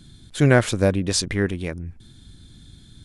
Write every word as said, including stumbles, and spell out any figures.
Soon after that he disappeared again.